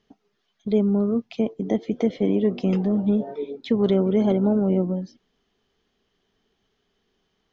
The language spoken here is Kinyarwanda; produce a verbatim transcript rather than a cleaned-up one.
Remoruke idafite feri y urugendo nti cy uburebure harimo umuyobozi